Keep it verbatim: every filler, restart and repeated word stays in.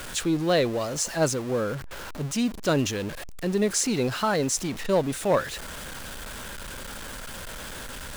which we lay was, as it were, a deep dungeon, and an exceeding high and steep hill before it.